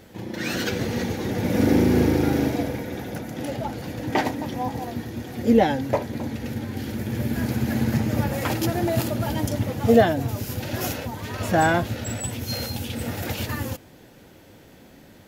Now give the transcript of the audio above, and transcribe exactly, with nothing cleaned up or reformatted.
Ilan? Ilan? Sa?